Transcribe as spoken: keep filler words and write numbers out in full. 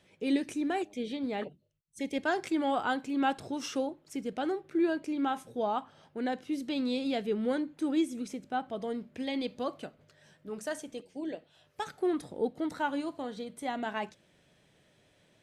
Et le climat était génial. C'était pas un climat, un climat trop chaud, c'était pas non plus un climat froid. On a pu se baigner, il y avait moins de touristes vu que c'était pas pendant une pleine époque. Donc ça, c'était cool. Par contre, au contrario, quand j'ai été à Marrakech,